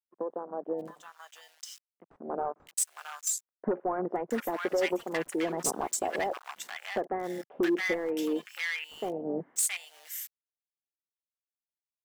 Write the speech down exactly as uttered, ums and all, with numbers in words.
Little John Legend, John Legend, and someone else, someone else performs, and I think that's available somewhere too, and I haven't watched that yet. But then Katy Perry sings